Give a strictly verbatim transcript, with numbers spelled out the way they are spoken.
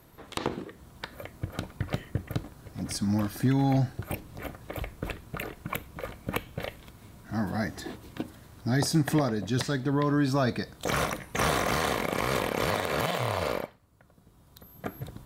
And some more fuel. All right. Nice and flooded, just like the rotaries like it.